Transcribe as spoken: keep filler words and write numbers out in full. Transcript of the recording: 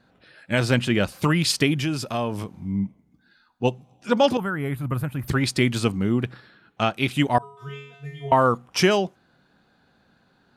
And it's essentially uh, three stages of, well, there are multiple variations, but essentially three stages of mood. Uh, if you are green, then you are chill.